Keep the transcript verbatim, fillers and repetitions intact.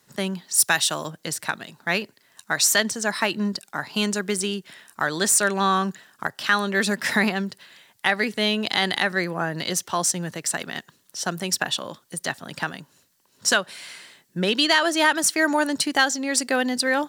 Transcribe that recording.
something special is coming, right? Our senses are heightened, our hands are busy, our lists are long, our calendars are crammed. Everything and everyone is pulsing with excitement. Something special is definitely coming. So maybe that was the atmosphere more than two thousand years ago in Israel.